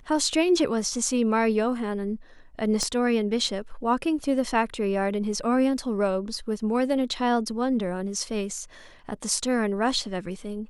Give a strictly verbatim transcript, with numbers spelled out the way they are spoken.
How strange it was to see Mar Yohanan, a Nestorian bishop, walking through the factory yard in his oriental robes with more than a child's wonder on his face at the stir and rush of everything.